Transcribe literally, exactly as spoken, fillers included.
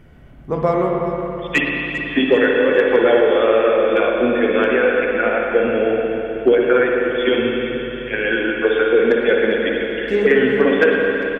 Don Pablo. Sí, sí, correcto. Ella fue la abogada, la funcionaria designada como jueza de instrucción en el proceso de investigación. El proceso